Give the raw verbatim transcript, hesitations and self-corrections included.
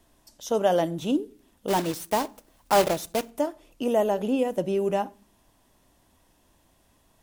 sobre l'enginy, l'amistat, el respecte i l'alegria de viure